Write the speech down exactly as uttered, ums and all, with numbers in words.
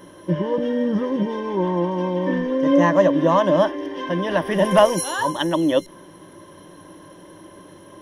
Cha cha có giọng gió nữa. Hình như là Phi Thanh Vân. Ông anh Long Nhật.